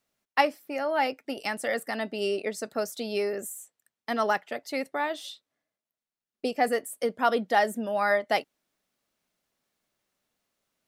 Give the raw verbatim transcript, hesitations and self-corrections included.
I feel like the answer is going to be you're supposed to use an electric toothbrush because it's it probably does more that